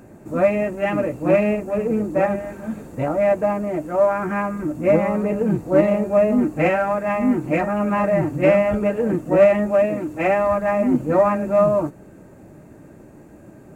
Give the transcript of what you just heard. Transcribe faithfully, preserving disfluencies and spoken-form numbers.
với giam để quê quê ta theo e đan cho ham giam biết quê quê theo đây theo mà đây giam biết quê quê theo đây Joan go